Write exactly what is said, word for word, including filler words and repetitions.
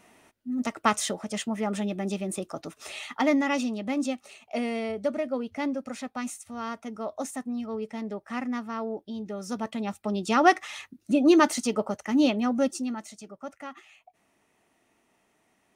No, tak patrzył, chociaż mówiłam, że nie będzie więcej kotów. Ale na razie nie będzie. Yy, dobrego weekendu, proszę Państwa, tego ostatniego weekendu karnawału i do zobaczenia w poniedziałek. Nie, nie ma trzeciego kotka. Nie, miał być, nie ma trzeciego kotka.